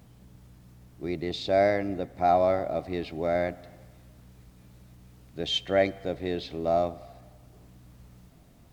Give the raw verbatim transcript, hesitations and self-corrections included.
We discern the power of his word, the strength of his love,